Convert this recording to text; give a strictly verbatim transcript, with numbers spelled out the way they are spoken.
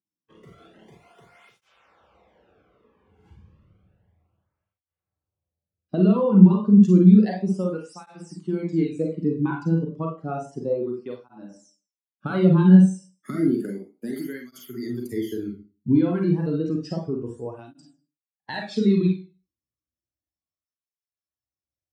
Hello and welcome to a new episode of Cybersecurity Executive Matter, the podcast today with Johannes. Hi Johannes. Hi Nico, thank you very much for the invitation. We already had a little chuckle beforehand. Actually, we